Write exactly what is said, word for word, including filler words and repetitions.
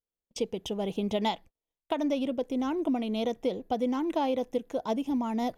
சிகிச்சை பெற்று வருகின்றனர். கடந்த இருபத்தி நான்கு மணி நேரத்தில் பதினான்காயிரத்திற்கு அதிகமான